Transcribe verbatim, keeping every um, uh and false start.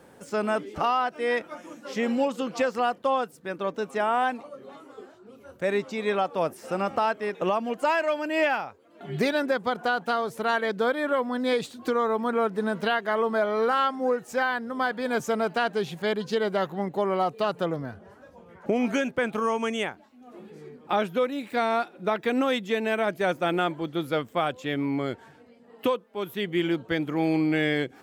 Sănătate și mult succes la toți pentru atâția ani. Fericire la toți. Sănătate. La mulți ani, România! Din îndepărtata Australia, dorim României și tuturor românilor din întreaga lume la mulți ani, numai bine, sănătate și fericire de acum încolo la toată lumea. Un gând pentru România. Aș dori ca, dacă noi, generația asta, n-am putut să facem tot posibilul pentru un